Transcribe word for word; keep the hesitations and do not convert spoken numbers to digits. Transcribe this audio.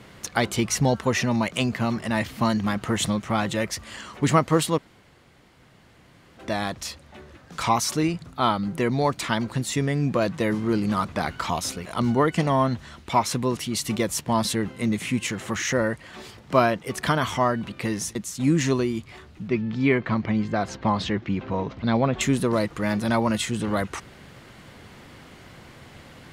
I take small portion of my income and I fund my personal projects, which my personal that costly. Um, they're more time consuming, but they're really not that costly. I'm working on possibilities to get sponsored in the future for sure, but it's kind of hard because it's usually the gear companies that sponsor people, and I want to choose the right brands and I want to choose the right